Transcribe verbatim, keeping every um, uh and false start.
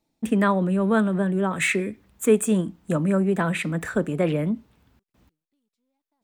问题呢，我们又问了问吕老师，最近有没有遇到什么特别的人？